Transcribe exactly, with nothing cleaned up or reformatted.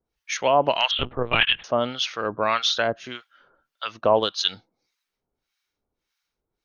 Schwab also provided funds for a bronze statue of Gallitzin.